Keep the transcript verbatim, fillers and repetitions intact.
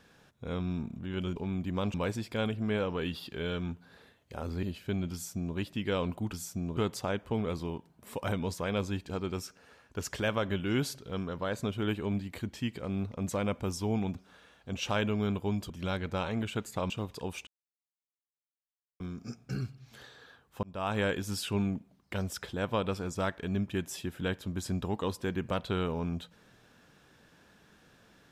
Ähm, wie wir um die Mannschaft weiß ich gar nicht mehr, aber ich, ähm, ja, also ich finde, das ist ein richtiger und gut, das ist ein guter Zeitpunkt. Also vor allem aus seiner Sicht hat er das, das clever gelöst. Ähm, er weiß natürlich um die Kritik an, an seiner Person und Entscheidungen rund um die Lage da eingeschätzt haben. Von daher ist es schon ganz clever, dass er sagt, er nimmt jetzt hier vielleicht so ein bisschen Druck aus der Debatte und